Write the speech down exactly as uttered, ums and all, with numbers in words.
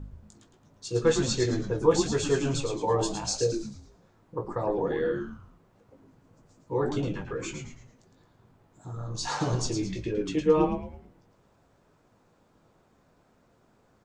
So the question is here, do the Voice of Resurgence or Boros Mastiff or Crow Warrior or Guinea Apparition? Um, so let's see, we could go two drop.